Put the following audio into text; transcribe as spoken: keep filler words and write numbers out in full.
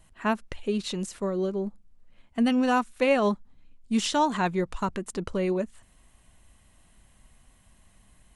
Have patience for a little, and then without fail you shall have your puppets to play with."